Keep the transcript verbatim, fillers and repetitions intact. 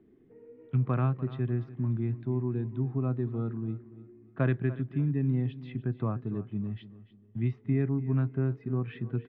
Împărate Ceresc, Mângâietorule, Duhul adevărului, care pretutindeni ești și pe toate le plinești, vistierul bunătăților și